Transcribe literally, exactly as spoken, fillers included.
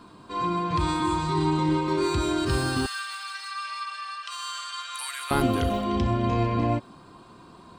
Thunder.